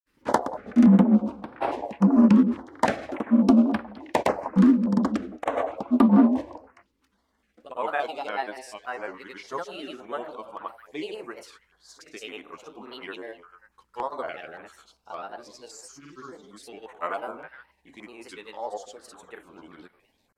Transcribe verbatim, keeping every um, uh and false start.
Uh, this is super useful. You can use it in all sorts of different